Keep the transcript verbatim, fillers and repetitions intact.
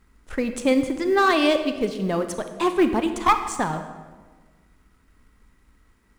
Pretend to deny it because you know it's what everybody talks of.